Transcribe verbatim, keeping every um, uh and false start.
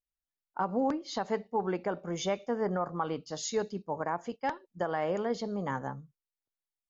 Avui s'ha fet públic el projecte de normalització tipogràfica de la ela geminada.